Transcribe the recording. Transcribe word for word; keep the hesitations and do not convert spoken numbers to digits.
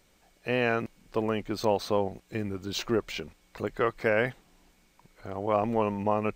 and the link is also in the description. Click OK. Uh, well, I'm going to monitor